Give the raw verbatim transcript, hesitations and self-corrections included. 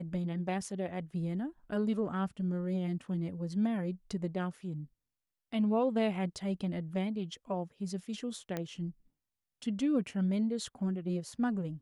had been ambassador at Vienna a little after Marie Antoinette was married to the Dauphin, and Waldeck had taken advantage of his official station to do a tremendous quantity of smuggling.